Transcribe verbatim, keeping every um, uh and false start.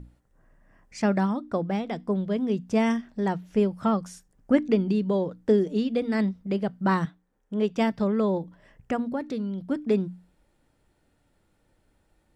Sau đó, cậu bé đã cùng với người cha là Phil Cox quyết định đi bộ từ Ý đến Anh để gặp bà. Người cha thổ lộ, trong quá trình quyết định